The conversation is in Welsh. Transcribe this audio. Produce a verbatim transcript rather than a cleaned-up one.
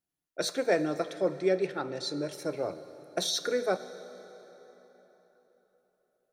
Ysgrifennodd atodiad i hanes y Merthyron, ysgrif at